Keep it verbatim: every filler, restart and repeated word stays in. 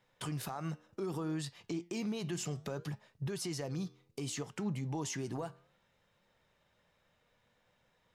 Être une femme heureuse et aimée de son peuple, de ses amis et surtout du beau Suédois.